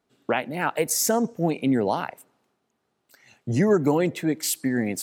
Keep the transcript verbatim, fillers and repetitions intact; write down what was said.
right now, at some point in your life, you are going to experience